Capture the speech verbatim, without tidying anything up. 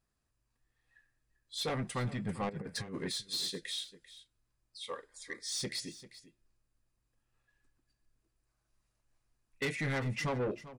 seven twenty divided by two is six. Sorry, three sixty. If you're having trouble